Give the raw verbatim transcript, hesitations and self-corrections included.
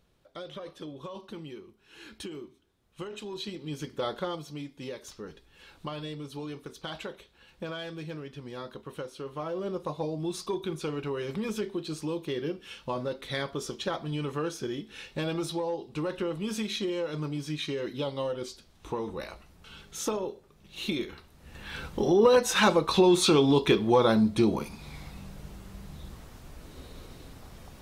I'd like to welcome you to virtual sheet music dot com's Meet the Expert. My name is William Fitzpatrick, and I am the Henry Timianka Professor of Violin at the Hull Musco Conservatory of Music, which is located on the campus of Chapman University, and I'm as well Director of MusiShare and the MusiShare Young Artist Program. So, here, let's have a closer look at what I'm doing.